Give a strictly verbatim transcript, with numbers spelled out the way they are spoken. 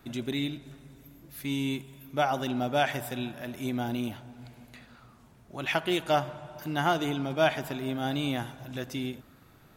جبريل في بعض المباحث الإيمانية. والحقيقة أن هذه المباحث الإيمانية التي